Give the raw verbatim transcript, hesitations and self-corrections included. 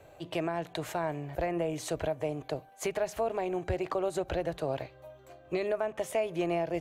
e che mal Tufan prende il sopravvento, si trasforma in un pericoloso predatore. Nel novantasei viene arrestato